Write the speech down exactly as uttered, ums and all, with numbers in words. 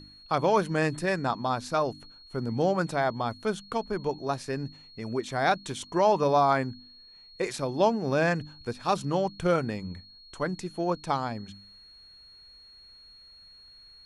I've always maintained that myself, from the moment I had my first copybook lesson in which I had to scrawl the line, "It's a long lane that has no turning," twenty-four times.